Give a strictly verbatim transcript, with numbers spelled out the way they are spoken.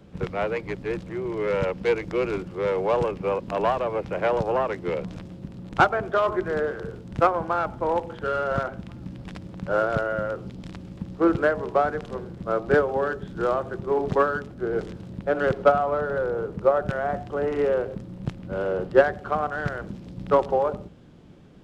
And I think it did you a bit of good as uh, well as a, a lot of us a hell of a lot of good. I've been talking to some of my folks, uh, uh, including everybody from uh, Bill Wirtz to Arthur Goldberg to Henry Fowler, uh, Gardner Ackley, uh, uh, Jack Connor, and so forth.